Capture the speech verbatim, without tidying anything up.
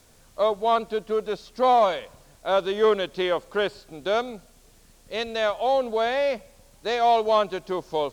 uh, wanted to destroy uh, the unity of Christendom. In their own way, they all wanted to fulfill